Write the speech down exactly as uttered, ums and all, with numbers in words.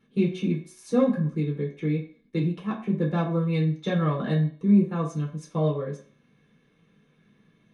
He achieved so complete a victory that he captured the Babylonian general and three thousand of his followers.